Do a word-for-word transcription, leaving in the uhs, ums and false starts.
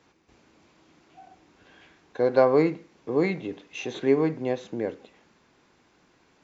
когда выйдет счастливого дня смерти